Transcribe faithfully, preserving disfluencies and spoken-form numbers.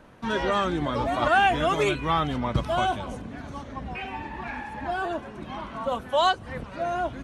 On the ground, you motherfucker. Get on the ground, you motherfuckers. The fuck?